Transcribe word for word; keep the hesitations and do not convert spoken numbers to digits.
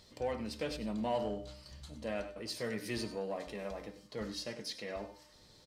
Important, especially in a model that is very visible, like uh, like a thirty second scale.